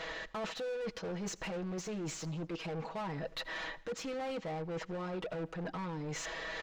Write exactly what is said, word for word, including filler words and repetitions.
After a little his pain was eased and he became quiet, but he lay there with wide open eyes.